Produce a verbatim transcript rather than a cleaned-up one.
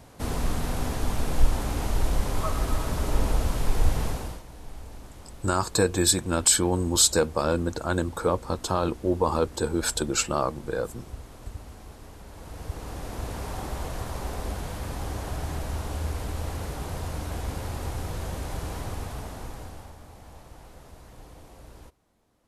Nach der Designation muss der Ball mit einem Körperteil oberhalb der Hüfte geschlagen werden.